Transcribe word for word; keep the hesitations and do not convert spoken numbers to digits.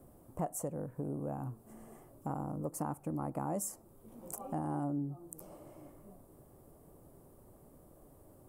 pet sitter who uh, uh, looks after my guys. Um,